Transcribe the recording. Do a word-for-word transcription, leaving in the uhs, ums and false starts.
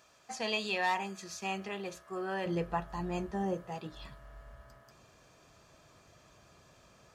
Suele llevar en su centro el escudo del departamento de Tarija.